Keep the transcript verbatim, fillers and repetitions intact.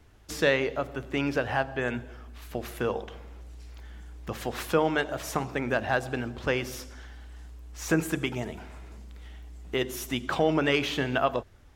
say of the things that have been fulfilled. The fulfillment of something that has been in place since the beginning. It's the culmination of a